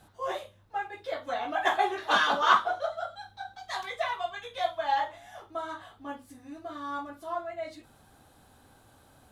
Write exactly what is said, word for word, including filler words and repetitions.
เฮ้ยมันไปเก็บแหวนมาได้หรือเปล่าวะแต่ไม่ใช่มันไม่ได้เก็บแหวนมามันซื้อมามันซ่อนไว้ในชุด